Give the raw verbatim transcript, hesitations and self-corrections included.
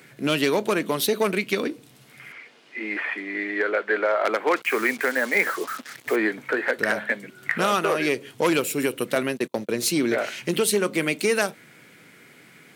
¿No llegó por el consejo, Enrique, hoy? Y si a, la, de la, a las ocho lo interné a mi hijo, estoy, estoy acá claro. en el... No, no, hoy, hoy lo suyo es totalmente comprensible. Claro. Entonces lo que me queda...